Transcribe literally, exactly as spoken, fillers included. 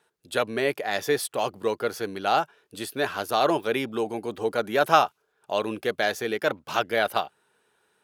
جب میں ایک ایسے اسٹاک بروکر سے ملا جس نے ہزاروں غریب لوگوں کو دھوکہ دیا تھا اور ان کے پیسے لے کر بھاگ گیا تھا۔